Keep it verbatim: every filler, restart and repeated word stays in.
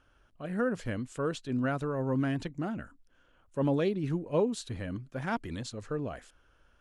I heard of him first in rather a romantic manner, from a lady who owes to him the happiness of her life.